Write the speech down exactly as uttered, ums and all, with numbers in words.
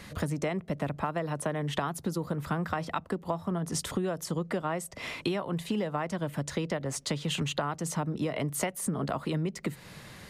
Präsident Petr Pavel hat seinen Staatsbesuch in Frankreich abgebrochen und ist früher zurückgereist. Er und viele weitere Vertreter des tschechischen Staates haben ihr Entsetzen und auch ihr Mitgefühl